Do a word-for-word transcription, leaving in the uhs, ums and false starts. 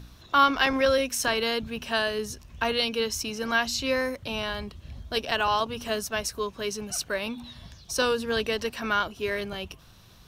Um, I'm really excited because I didn't get a season last year and like at all because my school plays in the spring. So it was really good to come out here and like